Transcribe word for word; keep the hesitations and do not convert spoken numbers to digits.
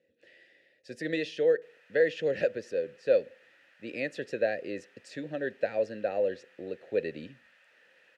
So it's going to be a short, very short episode. So the answer to that is two hundred thousand dollars liquidity,